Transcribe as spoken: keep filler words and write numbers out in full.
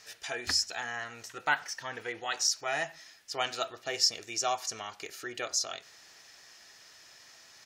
post, and the back's kind of a white square, so I ended up replacing it with these aftermarket three dot sights.